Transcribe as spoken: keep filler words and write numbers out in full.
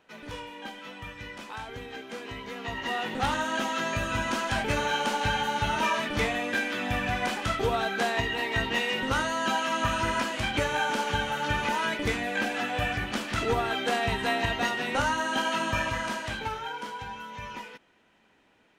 I really couldn't give a fuck. I don't care what they think of me. I don't care what they say about me.